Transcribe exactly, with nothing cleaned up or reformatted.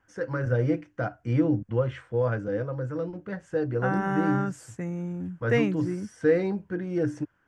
Se- Mas aí é que tá. Eu dou as forras a ela, mas ela não percebe, ela nem vê Ah, isso. sim. Mas eu tô Entendi. sempre assim.